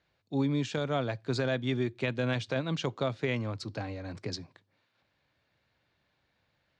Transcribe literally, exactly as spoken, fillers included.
Új műsorral legközelebb jövő kedden este, nem sokkal fél nyolc után jelentkezünk.